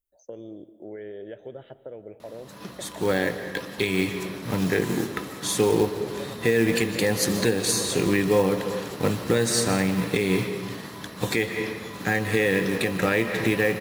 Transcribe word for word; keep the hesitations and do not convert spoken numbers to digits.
يحصل وياخدها حتى لو بالحرام. Square A under root. So here we can cancel this. So we got one plus sine A. Okay, and here we can write rewrite